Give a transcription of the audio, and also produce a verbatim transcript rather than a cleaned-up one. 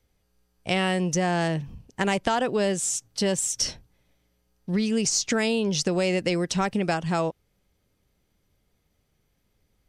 And uh, and I thought it was just really strange the way that they were talking about how